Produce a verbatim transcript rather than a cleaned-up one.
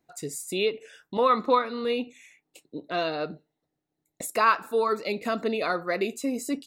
to see it. More importantly, uh, Scott, Forbes, and company are ready to secure